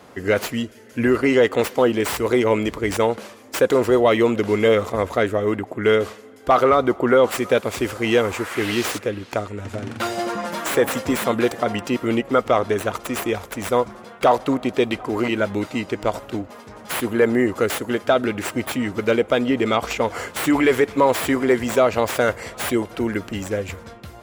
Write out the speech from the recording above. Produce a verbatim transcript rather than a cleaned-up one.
gratuit. Le rire est constant, il est sourire omniprésent. C'est un vrai royaume de bonheur, un vrai joyau de couleurs. Parlant de couleurs, c'était en février, un jour férié, c'était le carnaval. Cette cité semblait être habitée uniquement par des artistes et artisans, car tout était décoré et la beauté était partout. Sur les murs, sur les tables de friture, dans les paniers des marchands, sur les vêtements, sur les visages, enfin, sur tout le paysage.